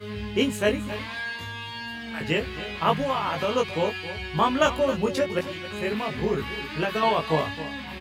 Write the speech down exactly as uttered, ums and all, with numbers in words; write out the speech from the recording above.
ᱤᱧ ᱥᱟᱹᱨᱤ ᱡᱮ ᱟᱵᱚᱣᱟᱜ ᱟᱫᱟᱞᱚᱛ ᱠᱚ ᱢᱟᱢᱞᱟ ᱠᱚ ᱢᱩᱪᱟᱹᱫ ᱞᱟᱹᱜᱤᱫ ᱥᱮᱨᱢᱟ ᱵᱷᱩᱨ ᱞᱟᱜᱟᱣ ᱟᱠᱚᱣᱟ ᱾